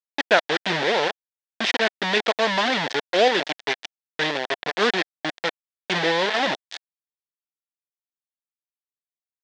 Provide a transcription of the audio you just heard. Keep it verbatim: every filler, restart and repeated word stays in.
That would be moral. We should have to make up our minds that all education training is perverted because of immoral elements.